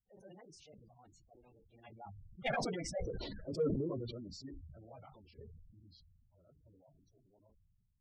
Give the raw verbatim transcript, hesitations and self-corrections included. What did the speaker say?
And so the name is shed behind, depending on the name. Yeah, that's what you expected. And so we move on to turn and see, and lie back on the shed.